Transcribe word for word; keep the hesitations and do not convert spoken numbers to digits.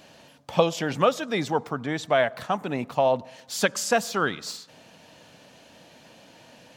posters. Most of these were produced by a company called Successories.